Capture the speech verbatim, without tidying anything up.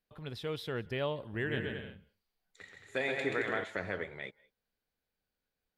Welcome to the show, Sir Dale Reardon. Thank you very much for having me.